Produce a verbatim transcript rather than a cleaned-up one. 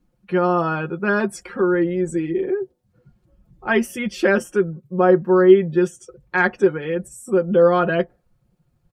God, that's crazy. I see chest and my brain just activates the neuron act